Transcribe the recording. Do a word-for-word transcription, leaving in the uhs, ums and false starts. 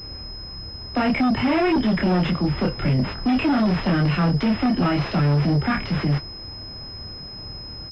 By comparing ecological footprints, we can understand how different lifestyles and practices